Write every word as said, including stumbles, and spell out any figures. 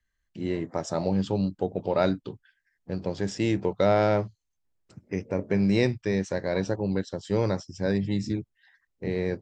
y pasamos eso un poco por alto. Entonces sí, toca estar pendiente, sacar esa conversación, así sea difícil, eh,